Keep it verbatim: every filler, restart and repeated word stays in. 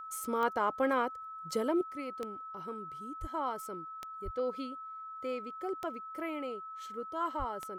अस्मात् आपणात् जलं क्रेतुम् अहं भीतः आसं, यतो हि ते विकल्पविक्रयणे श्रुताः आसन्।